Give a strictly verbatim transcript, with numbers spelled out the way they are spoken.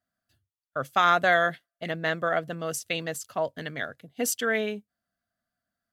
her father, and a member of the most famous cult in American history.